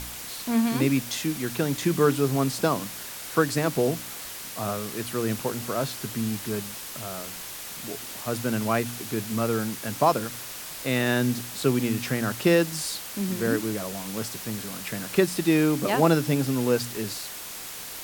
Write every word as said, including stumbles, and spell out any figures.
Mm-hmm. Maybe two, you're killing two birds with one stone. For example, uh, it's really important for us to be good uh, husband and wife, a good mother and, and father. And so we need to train our kids. Mm-hmm. Very, we've got a long list of things we want to train our kids to do. But yep. one of the things on the list is